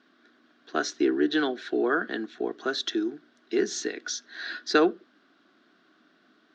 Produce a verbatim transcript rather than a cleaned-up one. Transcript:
plus the original four, and four plus two is six. So